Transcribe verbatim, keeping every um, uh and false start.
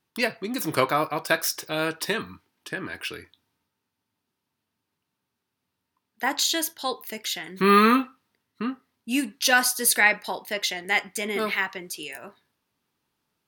Yeah, we can get some Coke. I'll, I'll text uh, Tim. Tim, actually. That's just Pulp Fiction. Hmm? Hmm? You just described Pulp Fiction. That didn't well, happen to you.